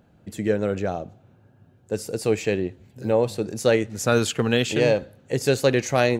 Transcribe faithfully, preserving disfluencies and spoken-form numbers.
to get another job. That's that's so shitty. You know, so it's like it's not discrimination. Yeah, it's just like they're trying